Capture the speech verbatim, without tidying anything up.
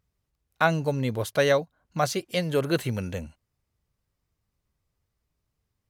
आं गमनि बस्थायाव मासे एन्जर गोथै मोनदों।